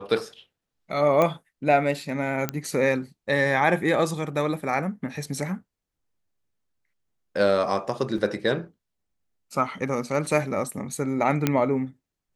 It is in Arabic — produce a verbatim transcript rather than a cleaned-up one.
بتخسر. اه اه لا ماشي، انا اديك سؤال. آه عارف ايه اصغر دولة في العالم من حيث مساحة؟ آه، اعتقد الفاتيكان. صح. ايه ده، سؤال سهل اصلا بس اللي عنده المعلومة.